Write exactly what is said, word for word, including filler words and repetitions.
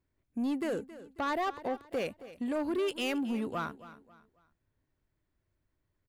ᱧᱤᱫᱟᱹ ᱯᱟᱨᱟᱵᱽ ᱚᱠᱛᱮ ᱞᱳᱦᱽᱨᱤ ᱮᱢ ᱦᱩᱭᱩᱜᱼᱟ᱾